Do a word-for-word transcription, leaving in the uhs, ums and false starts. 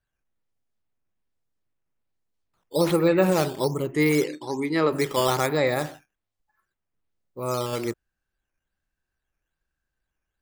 Oh, sepedahan. Oh, berarti hobinya lebih ke olahraga ya? Wah, gitu.